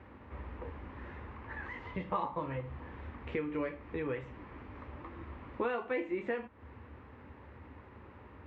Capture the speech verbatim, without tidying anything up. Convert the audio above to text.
Oh man, Killjoy. Anyways, well, basically, so